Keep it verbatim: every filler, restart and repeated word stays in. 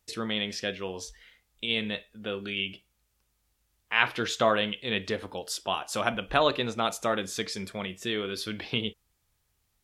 remaining schedules in the league after starting in a difficult spot. So had the Pelicans not started six and twenty-two, this would be